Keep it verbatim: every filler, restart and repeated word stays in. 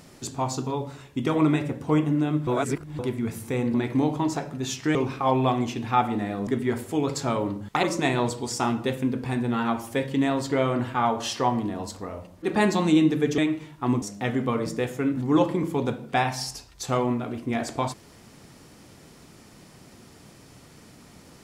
as possible. You don't want to make a point in them. It'll give you a thin, make more contact with the string, how long you should have your nails, give you a fuller tone. Everyone's nails will sound different depending on how thick your nails grow and how strong your nails grow. It depends on the individual and everybody's different. We're looking for the best tone that we can get as possible.